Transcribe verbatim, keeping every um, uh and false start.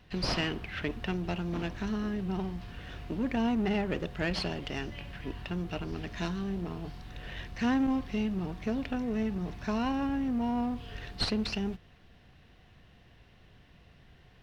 Consent, Shrinktum Buttermanakaimo. Would I marry the president? Shrinktum Buttermanakaimo. Kaimo, Kaimo, Kilta, Waymo, Kaimo, Sim Sam.